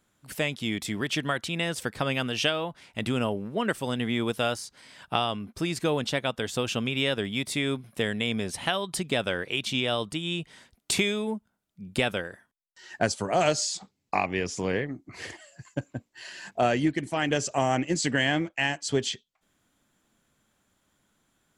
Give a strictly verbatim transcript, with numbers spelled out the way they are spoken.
Thank you to Richard Martinez for coming on the show and doing a wonderful interview with us. Um, please go and check out their social media, their YouTube. Their name is Held Together, H E L D, Together. As for us, obviously, uh, you can find us on Instagram at Switch